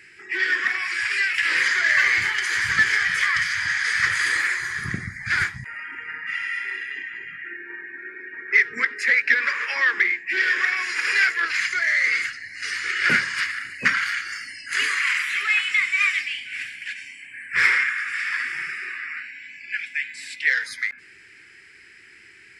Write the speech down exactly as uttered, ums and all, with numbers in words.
It would take an army. Heroes never fade. You have slain an enemy. Nothing scares me.